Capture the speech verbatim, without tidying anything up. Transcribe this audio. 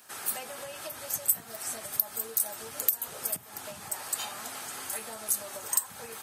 By the way, you can visit our website at w w w dot creative paint dot com or download mobile app for your